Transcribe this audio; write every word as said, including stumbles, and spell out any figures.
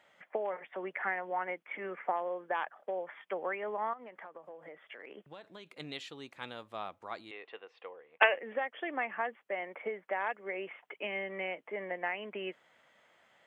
four, so we kind of wanted to follow that whole story along and tell the whole history. What, like, initially kind of uh, brought you to the story? Uh, it was actually my husband. His dad raced in it in the nineties.